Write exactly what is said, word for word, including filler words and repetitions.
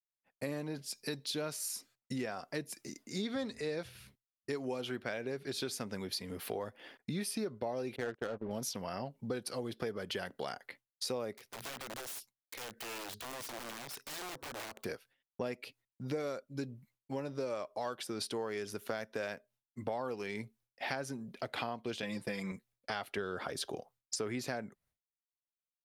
And it's it just yeah, it's even if it was repetitive, it's just something we've seen before. You see a Barley character every once in a while, but it's always played by Jack Black. So like the fact that this character is doing something else and productive. Like the the one of the arcs of the story is the fact that Barley hasn't accomplished anything after high school. So he's had